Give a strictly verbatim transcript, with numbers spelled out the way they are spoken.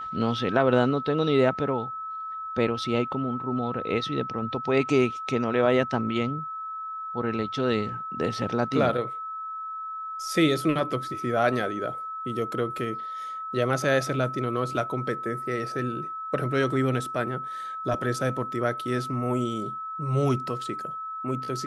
No sé, la verdad no tengo ni idea, pero, pero sí hay como un rumor eso y de pronto puede que, que no le vaya tan bien por el hecho de, de ser latino. Claro, sí, es una toxicidad añadida. Y yo creo que ya más allá de ser latino, no es la competencia, es el, por ejemplo, yo que vivo en España, la prensa deportiva aquí es muy, muy tóxica, muy tóxica.